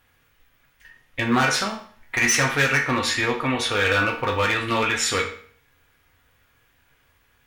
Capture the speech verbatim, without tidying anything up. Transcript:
En marzo, Cristián fue reconocido como soberano por varios nobles suecos.